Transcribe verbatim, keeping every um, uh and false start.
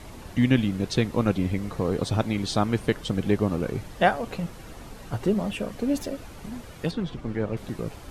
dynelignende ting under din hængekøje, og så har den egentlig samme effekt som et lægunderlag. Ja, okay. Og det er meget sjovt, det vidste jeg ikke. Jeg synes, det fungerer rigtig godt.